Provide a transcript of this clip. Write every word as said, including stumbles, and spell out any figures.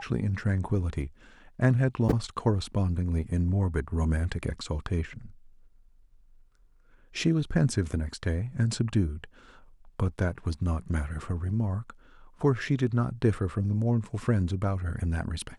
actually in tranquillity, and had lost correspondingly in morbid romantic exaltation. She was pensive the next day, and subdued, but that was not matter for remark, for she did not differ from the mournful friends about her in that respect.